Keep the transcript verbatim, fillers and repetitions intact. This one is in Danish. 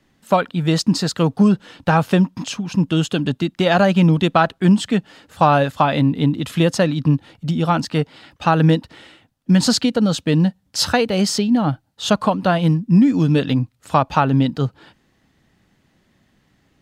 folk i Vesten til at skrive, Gud, der er femten tusind dødsdømte. Det, det er der ikke endnu. Det er bare et ønske fra, fra en, en, et flertal i, den, i det iranske parlament. Men så skete der noget spændende. Tre dage senere, så kom der en ny udmelding fra parlamentet.